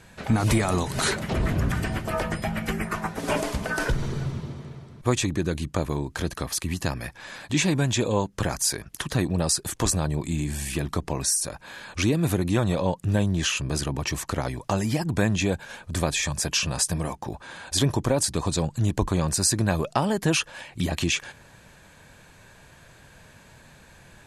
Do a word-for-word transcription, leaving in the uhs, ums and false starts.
na dialog. Wojciech Biedak i Paweł Kretkowski, witamy. Dzisiaj będzie o pracy, tutaj u nas w Poznaniu i w Wielkopolsce. Żyjemy w regionie o najniższym bezrobociu w kraju, ale jak będzie w dwa tysiące trzynastym roku? Z rynku pracy dochodzą niepokojące sygnały, ale też jakieś